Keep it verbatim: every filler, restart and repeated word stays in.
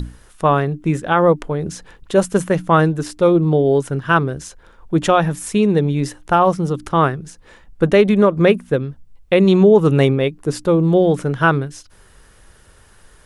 find these arrow points just as they find the stone mauls and hammers, which I have seen them use thousands of times, but they do not make them any more than they make the stone mauls and hammers.